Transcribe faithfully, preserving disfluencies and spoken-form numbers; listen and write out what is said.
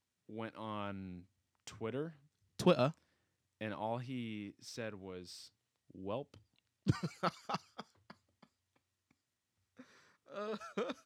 went on Twitter. Twitter. And all he said was, "Welp." uh,